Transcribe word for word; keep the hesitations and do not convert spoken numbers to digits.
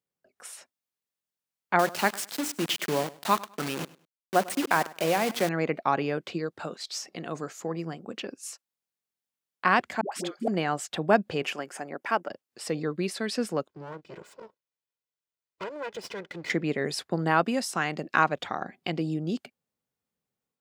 Our text-to-speech tool, Talk For Me, lets you add A I-generated audio to your posts in over forty languages. Add custom thumbnails to web page links on your Padlet so your resources look more beautiful. Unregistered contributors will now be assigned an avatar and a unique